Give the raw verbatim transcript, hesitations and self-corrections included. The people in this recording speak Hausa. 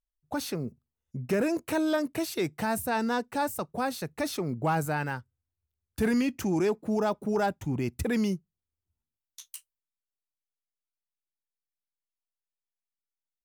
kwashin garin kallon kashe kasa na kasa kwashe kashin gwazana. Turmi ture kura kura ture turmi.